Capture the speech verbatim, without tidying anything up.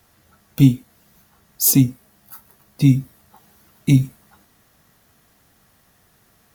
B, C, D, E.